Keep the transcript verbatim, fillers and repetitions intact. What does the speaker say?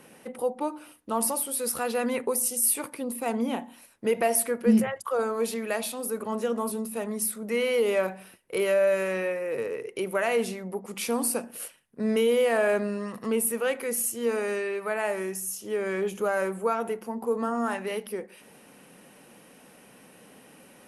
les propos, dans le sens où ce sera jamais aussi sûr qu'une famille, mais parce que Mm. peut-être euh, j'ai eu la chance de grandir dans une famille soudée et, euh, et, euh, et voilà, et j'ai eu beaucoup de chance. Mais, euh, mais c'est vrai que si, euh, voilà, euh, si euh, je dois voir des points communs avec